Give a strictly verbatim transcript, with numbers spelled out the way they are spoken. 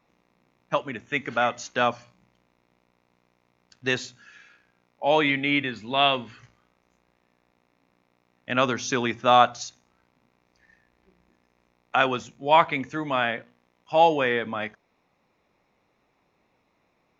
help me to think about stuff. This, all you need is love, and other silly thoughts. I was walking through my hallway at my